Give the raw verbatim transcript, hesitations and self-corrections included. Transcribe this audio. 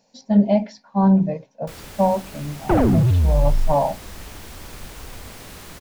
An ex-convict of stalking and sexual assault.